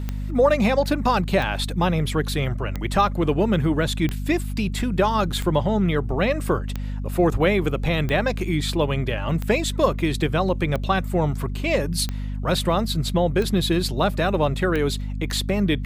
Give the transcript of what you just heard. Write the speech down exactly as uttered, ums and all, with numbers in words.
Morning Hamilton podcast. My name's Rick Zamprin. We talk with a woman who rescued fifty-two dogs from a home near Brantford. The fourth wave of the pandemic is slowing down. Facebook is developing a platform for kids. Restaurants and small businesses left out of Ontario's expanded